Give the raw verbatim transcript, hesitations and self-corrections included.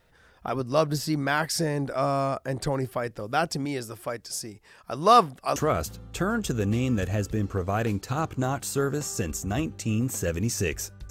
I would love to see Max and uh, and Tony fight, though. That, to me, is the fight to see. I love... I Trust. Turn to the name that has been providing top-notch service since nineteen seventy-six.